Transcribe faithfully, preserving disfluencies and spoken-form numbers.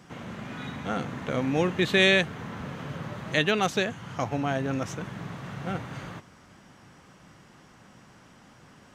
তো মোৰ পিছে এজন আছে শাহুমা এজন আছে